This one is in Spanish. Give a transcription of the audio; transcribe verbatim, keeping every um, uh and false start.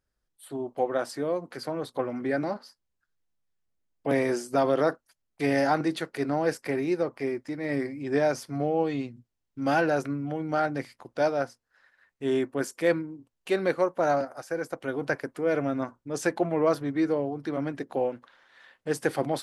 su población, que son los colombianos, pues la verdad que han dicho que no es querido, que tiene ideas muy malas, muy mal ejecutadas. Y pues, ¿qué, quién mejor para hacer esta pregunta que tú, hermano? No sé cómo lo has vivido últimamente con este famoso